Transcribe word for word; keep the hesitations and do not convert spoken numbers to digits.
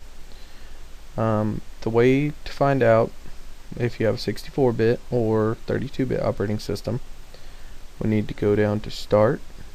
Um, the way to find out if you have a sixty-four bit or thirty-two bit operating system, we need to go down to Start,